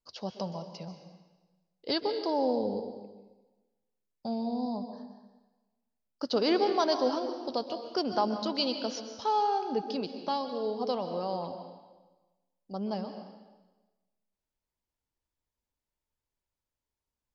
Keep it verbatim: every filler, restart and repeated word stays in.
좋았던 것 같아요. 일본도 어 그쵸. 일본만 해도 한국보다 쪼끔 남쪽이니까 습한 느낌이 있다고 하더라고요. 맞나요?